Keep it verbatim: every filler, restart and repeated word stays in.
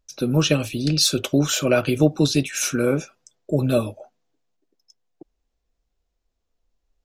De Maugerville se trouve sur la rive opposée du fleuve, au nord.